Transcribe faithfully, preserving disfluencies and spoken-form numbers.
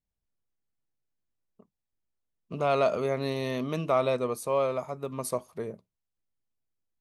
لا لا، يعني من ده على ده، بس هو لحد ما صخر يعني.